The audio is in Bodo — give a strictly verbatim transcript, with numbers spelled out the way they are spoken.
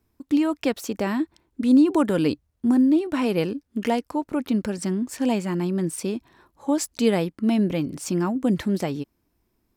न्युक्लिय'केप्सिडआ बिनि बदलै मोननै भाइरेल ग्लाइक'प्र'टीनफोरजों सोलायजानाय मोनसे ह'स्ट डिराइभड मेमब्रेन सिङाव बोनथुमजायो।